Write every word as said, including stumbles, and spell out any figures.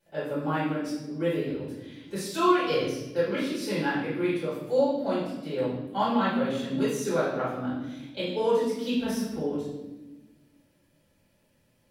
over migrants revealed. The story is that Rishi Sunak agreed to a four-point deal on migration with Sunak government in order to keep her support